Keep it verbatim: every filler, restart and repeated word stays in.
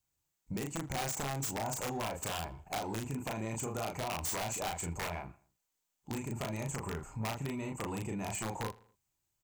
Make your pastimes last a lifetime at Lincoln Financial dot com slash action plan. Lincoln Financial Group, marketing name for Lincoln National Corporation.